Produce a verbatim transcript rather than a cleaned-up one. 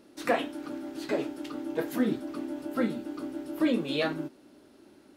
Skype, Skype, the free, free, free me.